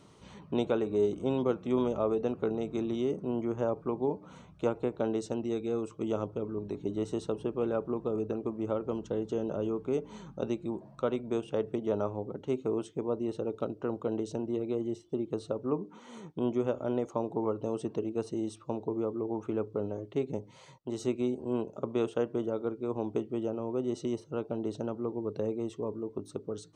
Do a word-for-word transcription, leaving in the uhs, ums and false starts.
निकाले गए। इन भर्तियों में आवेदन करने के लिए जो है आप लोगों को क्या क्या कंडीशन दिया गया है उसको यहाँ पे आप लोग देखिए। जैसे सबसे पहले आप लोग आवेदन को बिहार कर्मचारी चयन आयोग के आधिकारिक वेबसाइट पे जाना होगा, ठीक है। उसके बाद ये सारा टर्म कंडीशन दिया गया है। जिस तरीके से आप लोग जो है अन्य फॉर्म को भरते हैं उसी तरीके से इस फॉर्म को भी आप लोगों को फिलअप करना है, ठीक है। जैसे कि अब वेबसाइट पर जा कर के होम पेज पर जाना होगा। जैसे ये सारा कंडीशन आप लोग को बताया गया, इसको आप लोग खुद से पढ़ सकते हैं।